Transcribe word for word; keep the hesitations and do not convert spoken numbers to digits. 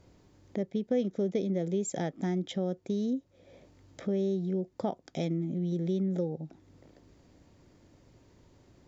The People included in The list Are Tan Choh Tee, Phey Yew Kok and Willin Low.